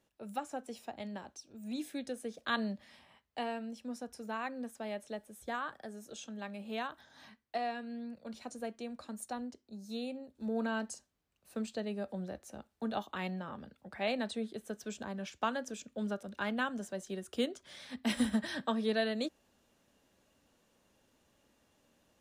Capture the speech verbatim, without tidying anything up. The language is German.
Was hat sich verändert? Wie fühlt es sich an? Ähm, ich muss dazu sagen, das war jetzt letztes Jahr, also es ist schon lange her. Ähm, und ich hatte seitdem konstant jeden Monat fünfstellige Umsätze und auch Einnahmen, okay? Natürlich ist dazwischen eine Spanne zwischen Umsatz und Einnahmen, das weiß jedes Kind, auch jeder, der nicht